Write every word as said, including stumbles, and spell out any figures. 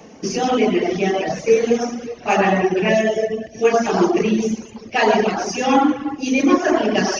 de energía traseros para lograr fuerza motriz, calefacción y demás aplicaciones.